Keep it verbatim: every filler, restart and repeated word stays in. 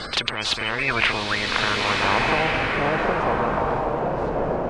to Prosperity, which will lead for North Alpha.